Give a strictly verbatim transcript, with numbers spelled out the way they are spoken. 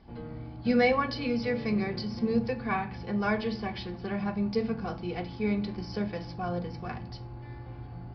You may want to use your finger to smooth the cracks in larger sections that are having difficulty adhering to the surface while it is wet.